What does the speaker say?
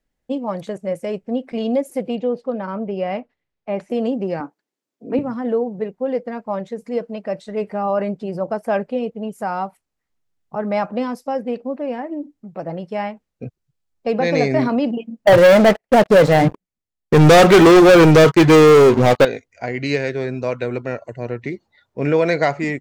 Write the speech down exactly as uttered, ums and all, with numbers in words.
इतनी कॉन्शियसनेस है, इतनी क्लीनेस्ट सिटी जो उसको नाम दिया है, ऐसे नहीं दिया भाई। वहां लोग बिल्कुल इतना कॉन्शियसली अपने कचरे का और इन चीजों का, सड़कें इतनी साफ। और मैं अपने आसपास देखूं तो यार पता नहीं क्या है, कई बार नहीं तो लगता है नहीं हम ही ब्लेम कर रहे हैं, बट क्या किया जाए। इंदौर के लोग और इंदौर की जो वहाँ का आइडिया है, जो इंदौर डेवलपमेंट अथॉरिटी, उन लोगों ने काफी